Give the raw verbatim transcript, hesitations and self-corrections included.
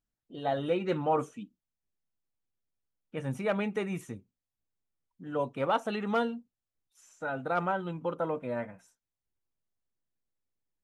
la ley de Murphy, que sencillamente dice, lo que va a salir mal, saldrá mal, no importa lo que hagas.